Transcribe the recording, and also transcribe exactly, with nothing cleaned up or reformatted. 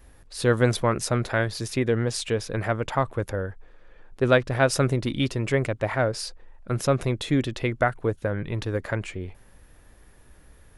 Servants want sometimes to see their mistress and have a talk with her. They like to have something to eat and drink at the house, and something too to take back with them into the country.